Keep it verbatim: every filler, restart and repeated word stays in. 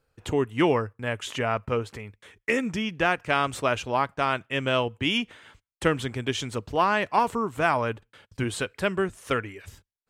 toward your next job posting. Indeed.com slash locked on MLB. Terms and conditions apply. Offer valid through September thirtieth.